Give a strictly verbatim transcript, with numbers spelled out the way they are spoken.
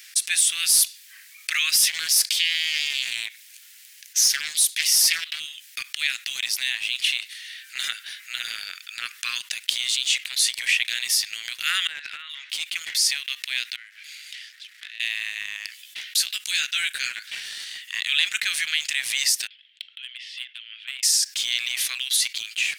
as pessoas próximas que são os pseudo-apoiadores, né? A gente, na, na, na pauta aqui, a gente conseguiu chegar nesse nome. Ah, mas ah, o que, que é um pseudo-apoiador? É, pseudo-apoiador, cara, eu lembro que eu vi uma entrevista do Emicida uma vez que ele falou o seguinte: